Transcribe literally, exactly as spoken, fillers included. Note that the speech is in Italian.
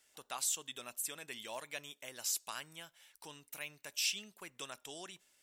Il tasso di donazione degli organi è la Spagna, con trentacinque donatori